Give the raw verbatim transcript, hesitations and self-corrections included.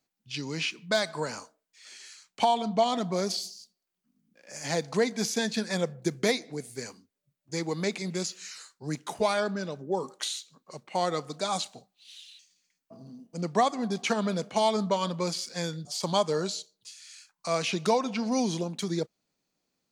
Jewish background. Paul and Barnabas had great dissension and a debate with them. They were making this requirement of works a part of the gospel. And the brethren determined that Paul and Barnabas and some others uh, should go to Jerusalem to the